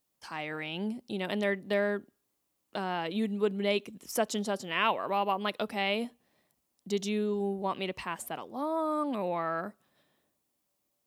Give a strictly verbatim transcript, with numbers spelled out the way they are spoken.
tiring, you know, and they're, they're, uh, you would make such and such an hour, blah, blah. I'm like, okay, did you want me to pass that along? Or